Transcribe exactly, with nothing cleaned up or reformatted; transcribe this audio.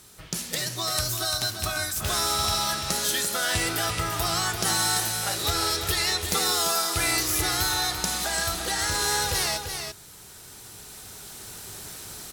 It was love at first bond. She's my number one love. I loved him for his son. Found out it